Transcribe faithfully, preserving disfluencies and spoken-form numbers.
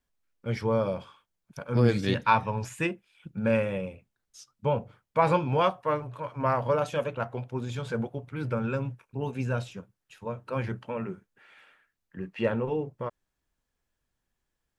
un joueur, enfin, un Ouais, musicien mais avancé, mais bon, par exemple, moi, par exemple, quand- ma relation avec la composition, c'est beaucoup plus dans l'improvisation. Tu vois, quand je prends le, le piano,